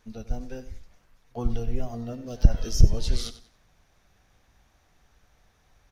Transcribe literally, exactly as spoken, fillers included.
دادن به قلدری آنلاین با تایید ازدواج